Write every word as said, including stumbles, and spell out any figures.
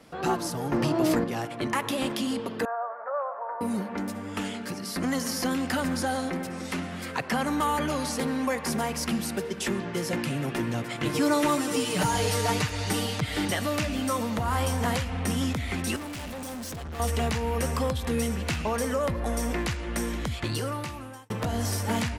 Pop song people forgot, and I can't keep a girl, no. Cause as soon as the sun comes up, I cut them all loose and work's my excuse. But the truth is I can't open up. And you don't wanna be high like me, never really knowing why like me. You don't ever wanna step off that roller coaster and be all alone. And you don't wanna ride the bus like